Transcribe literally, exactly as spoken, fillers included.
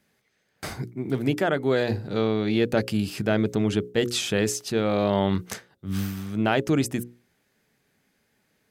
V Nikarague je takých, dajme tomu, že päť šesť najturistických